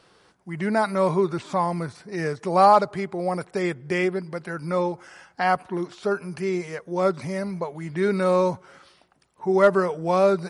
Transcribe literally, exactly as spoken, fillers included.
We do not know who the psalmist is. A lot of people want to say it's David, but there's no absolute certainty it was him. But we do know whoever it was,